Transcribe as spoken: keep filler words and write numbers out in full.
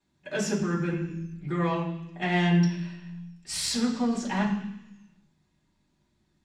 a suburban girl, and circles at